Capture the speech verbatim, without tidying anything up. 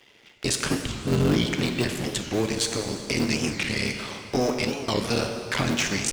is completely different to boarding school in the U K or in other countries.